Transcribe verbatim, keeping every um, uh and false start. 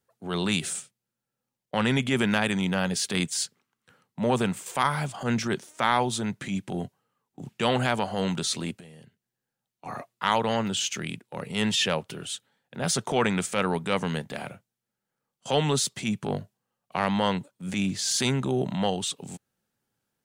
relief. On any given night in the United States, more than five hundred thousand people who don't have a home to sleep in are out on the street or in shelters, and that's according to federal government data. Homeless people are among the single most